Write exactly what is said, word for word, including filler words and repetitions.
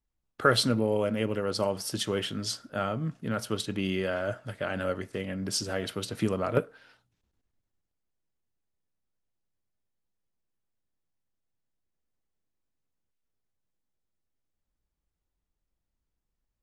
personable and able to resolve situations. Um, you're not supposed to be uh, like I know everything and this is how you're supposed to feel about it.